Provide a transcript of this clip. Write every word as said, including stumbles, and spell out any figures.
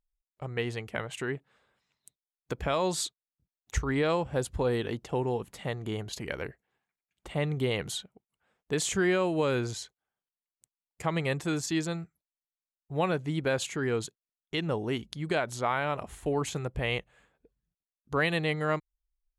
amazing chemistry. The Pels trio has played a total of ten games together. ten games. This trio was, coming into the season, one of the best trios in the league. You got Zion, a force in the paint. Brandon Ingram,